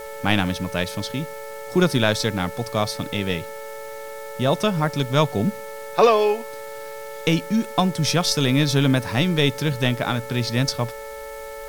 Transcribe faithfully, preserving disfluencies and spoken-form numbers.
Mijn naam is Matthijs van Schie. Goed dat u luistert naar een podcast van E W. Jelte, hartelijk welkom. Hallo. E U-enthousiastelingen zullen met heimwee terugdenken aan het presidentschap